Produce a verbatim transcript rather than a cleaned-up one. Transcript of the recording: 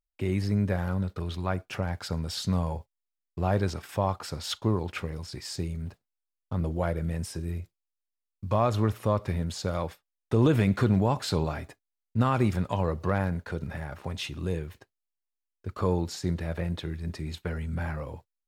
gazing down at those light tracks on the snow, light as a fox or squirrel trails they seemed, on the white immensity. Bosworth thought to himself, the living couldn't walk so light. Not even Ora Brand couldn't have when she lived. The cold seemed to have entered into his very marrow,